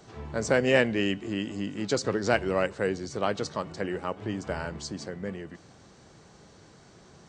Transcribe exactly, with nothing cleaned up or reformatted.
And so in the end, he, he, he just got exactly the right phrase. He said, I just can't tell you how pleased I am to see so many of you.